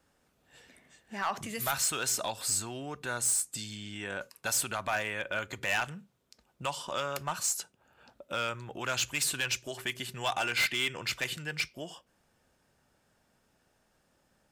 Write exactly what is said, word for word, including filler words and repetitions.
Ja, auch dieses... Machst du es auch so, dass die, dass du dabei äh, Gebärden noch äh, machst? Ähm, oder sprichst du den Spruch wirklich nur alle stehen und sprechen den Spruch?